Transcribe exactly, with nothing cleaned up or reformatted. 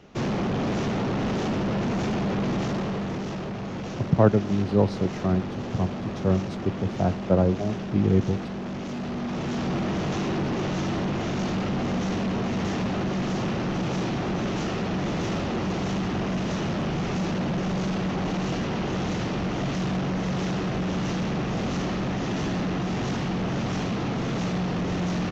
A part of me is also trying to come to terms with the fact that I won't be able to.